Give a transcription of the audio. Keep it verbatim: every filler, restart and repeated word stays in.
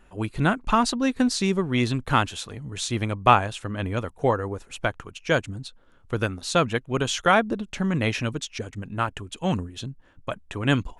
We cannot possibly conceive a reason consciously receiving a bias from any other quarter with respect to its judgments, for then the subject would ascribe the determination of its judgment not to its own reason, but to an impulse.